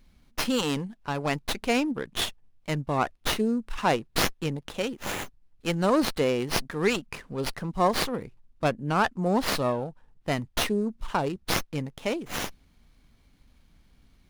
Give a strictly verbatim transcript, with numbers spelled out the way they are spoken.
I went to Cambridge and bought two pipes in a case. In those days Greek was compulsory, but not more so than two pipes in a case.